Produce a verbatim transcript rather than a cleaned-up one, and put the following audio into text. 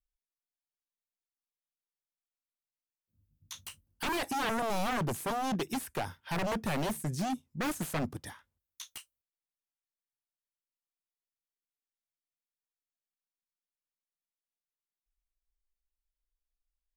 Ana iya wuni yau da sanyi da iska har mutane su ji ba su son fita.